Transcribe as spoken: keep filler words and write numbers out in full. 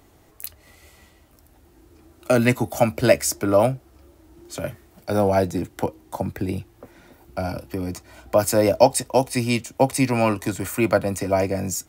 a link called Complex below. Sorry, I don't know why I did put complete. Uh, good. But uh, yeah, octa octahedral octahedral molecules with free bidentate ligands